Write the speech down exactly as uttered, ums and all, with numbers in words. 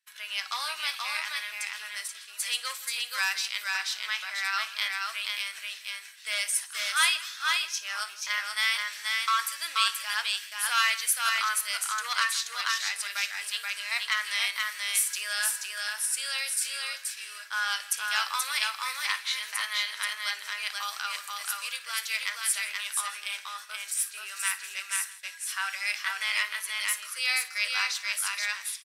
putting it all over my hair, and then I'm taking this tangle-free brush and brushing my hair out and putting in this high ponytail, and then onto the makeup. So I just put on this dual action moisturizer by Clean and Clear, and then the Stila concealer to take out all my imperfections, and then I'm blending it all out with this beauty blender and setting it all in with Studio Mac Fix powder, and then I'm using this clear Great Lash mascara